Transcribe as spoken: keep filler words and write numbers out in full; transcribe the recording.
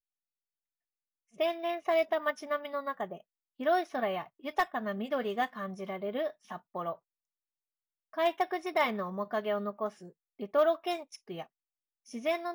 洗練された街並みの中で、広い空や豊かな緑が感じられる札幌。開拓時代の面影を残すレトロ建築や自然の